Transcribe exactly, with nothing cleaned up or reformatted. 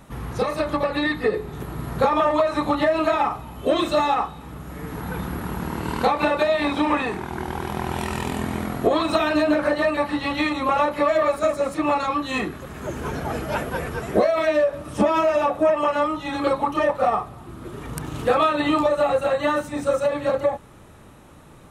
Sasa tubadilike. Kama huwezi kujenga, uza kabla bei nzuri. Uza, nenda kajenga kijijini, maana wewe sasa si mwanamji. Wewe swala la kuwa mwanamji limekutoka. Jamani, nyumba za za nyasi sasa hivi hata